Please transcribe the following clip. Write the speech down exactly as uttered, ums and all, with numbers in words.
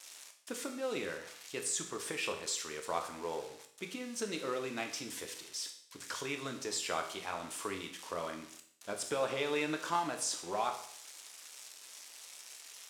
The familiar, yet superficial history of rock and roll begins in the early nineteen fifties, with Cleveland disc jockey Alan Freed crowing, "That's Bill Haley and the Comets, rock."